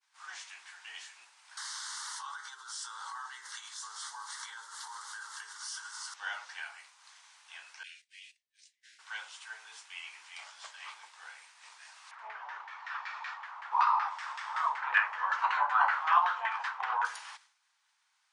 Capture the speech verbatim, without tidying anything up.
Christian tradition. Father, give us uh, harmony and peace. Let's work together for the benefit of the citizens of Brown County. And the, the presence during this meeting, in Jesus' name we pray. Amen. Wow. Okay, first of all, my apologies for